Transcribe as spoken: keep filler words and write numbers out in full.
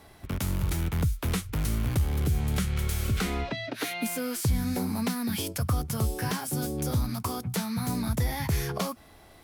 理想心のままの一言がずっと残ったままで